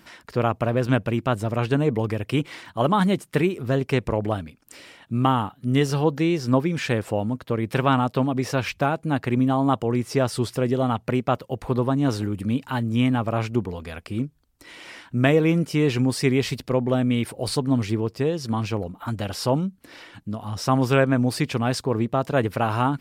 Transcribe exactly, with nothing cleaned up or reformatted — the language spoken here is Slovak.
ktorá prevezme prípad zavraždenej blogerky, ale má hneď tri veľké problémy. Má nezhody s novým šéfom, ktorý trvá na tom, aby sa štátna kriminálna polícia sústredila na prípad obchodovania s ľuďmi a nie na vraždu blogerky. Malin tiež musí riešiť problémy v osobnom živote s manželom Andersom. No a samozrejme musí čo najskôr vypátrať vraha,